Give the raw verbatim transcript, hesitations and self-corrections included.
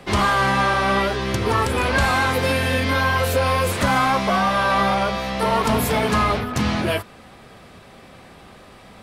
Mar, las velas niños escapan, todos se van.